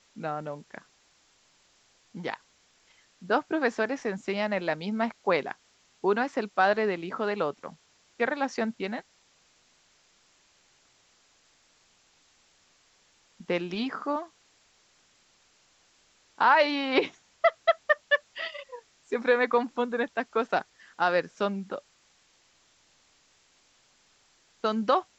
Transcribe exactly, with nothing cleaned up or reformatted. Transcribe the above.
No, nunca. Ya. Dos profesores enseñan en la misma escuela. Uno es el padre del hijo del otro. ¿Qué relación tienen? Del hijo. ¡Ay! Siempre me confunden estas cosas. A ver, son dos. Son dos